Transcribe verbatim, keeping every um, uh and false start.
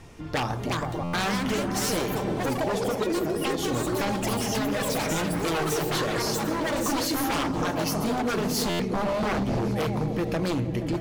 Data anche se con questo prodotto sono tantissime chiamate al successo. Come si fa a distinguere se un modulo è completamente